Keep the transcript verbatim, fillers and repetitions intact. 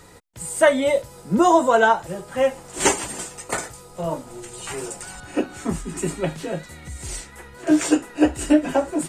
Ça y est, me revoilà, vous êtes prêts? Oh mon dieu. Vous foutez de ma gueule. C'est pas possible.